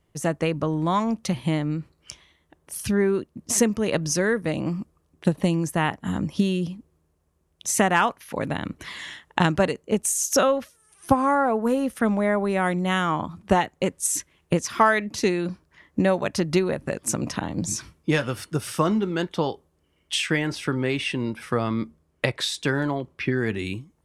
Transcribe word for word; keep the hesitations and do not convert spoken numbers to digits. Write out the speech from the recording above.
is that they belong to him through simply observing the things that um, he set out for them. Uh, but it, it's so far away from where we are now that it's it's hard to know what to do with it sometimes. Yeah, the the fundamental transformation from external purity